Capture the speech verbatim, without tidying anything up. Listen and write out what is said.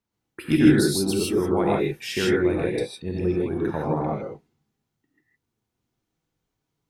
Peters lives with her wife, Sherry Leggett, in Lakeland, Colorado.